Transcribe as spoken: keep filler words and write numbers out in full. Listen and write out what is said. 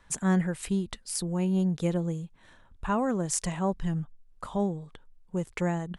on her feet, swaying giddily, powerless to help him, cold with dread.